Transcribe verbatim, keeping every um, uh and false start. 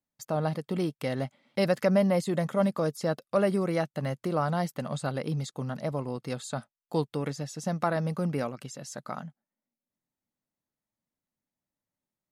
on lähdetty liikkeelle, eivätkä menneisyyden kronikoitsijat ole juuri jättäneet tilaa naisten osalle ihmiskunnan evoluutiossa, kulttuurisessa sen paremmin kuin biologisessakaan.